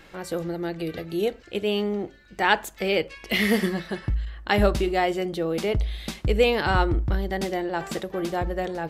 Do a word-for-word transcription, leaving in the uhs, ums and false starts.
Masih huomata lagi lagi. Iting that's it. I hope you guys enjoyed it. Iting um, makita na dan laksa to kurida na dan lag